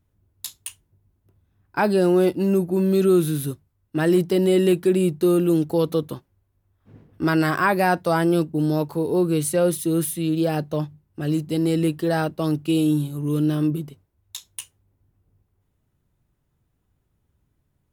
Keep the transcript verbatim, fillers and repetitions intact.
A ga-enwe nnukwu mmiri ozuzo malite n'elekere itoolu nke ụtụtụ, mana a ga-atụ anya okpomọkụ ogo Celsius iri atọ malite n'elekere atọ nke ehihie ruo na mgbede.